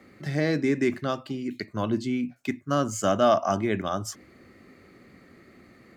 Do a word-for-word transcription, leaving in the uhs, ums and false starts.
है ये देखना कि टेक्नोलॉजी कितना ज़्यादा आगे एडवांस